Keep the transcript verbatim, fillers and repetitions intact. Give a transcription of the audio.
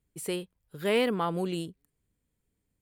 اسے غیر معمولی